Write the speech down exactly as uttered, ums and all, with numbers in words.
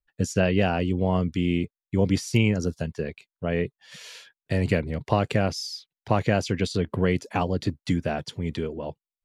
It's that, yeah, you want to be, you want to be seen as authentic, right? And again, you know, podcasts, podcasts are just a great outlet to do that when you do it well.